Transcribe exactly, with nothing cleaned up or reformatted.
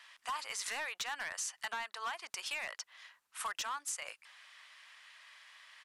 That is very generous, and I am delighted to hear it. For John's sake.